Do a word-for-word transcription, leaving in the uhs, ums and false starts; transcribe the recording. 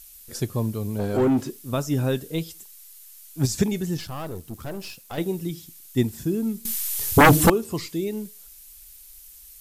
kommt und, äh, und was sie halt echt, das finde ich ein bisschen schade. Du kannst eigentlich den Film voll verstehen,